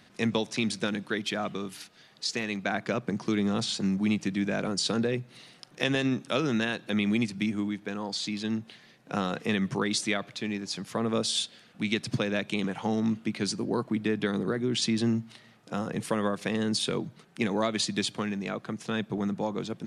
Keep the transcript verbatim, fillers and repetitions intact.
And both teams have done a great job of standing back up, including us, and we need to do that on Sunday. And then other than that, I mean, we need to be who we've been all season uh, and embrace the opportunity that's in front of us. We get to play that game at home because of the work we did during the regular season uh, in front of our fans. So, you know, we're obviously disappointed in the outcome tonight, but when the ball goes up in